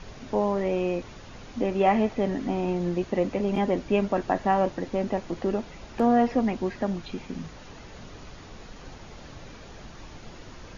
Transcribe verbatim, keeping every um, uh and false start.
tipo de, de viajes en, en diferentes líneas del tiempo, al pasado, al presente, al futuro. Todo eso me gusta muchísimo.